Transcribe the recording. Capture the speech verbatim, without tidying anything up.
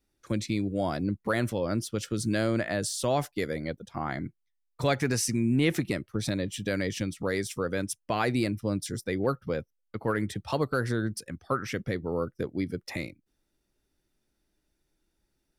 twenty-one, Brandfluence, which was known as Soft Giving at the time, collected a significant percentage of donations raised for events by the influencers they worked with, according to public records and partnership paperwork that we've obtained.